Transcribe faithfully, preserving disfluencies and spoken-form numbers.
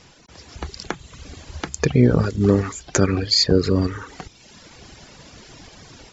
три в одном второй сезон